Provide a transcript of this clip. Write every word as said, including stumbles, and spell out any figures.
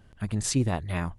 I can see that now.